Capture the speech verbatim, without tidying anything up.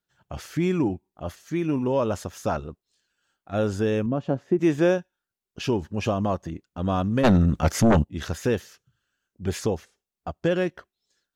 אפילו, אפילו לא על הספסל. אז uh, מה שעשיתי זה, שוב, כמו שאמרתי, המאמן עצמו ייחשף בסוף הפרק,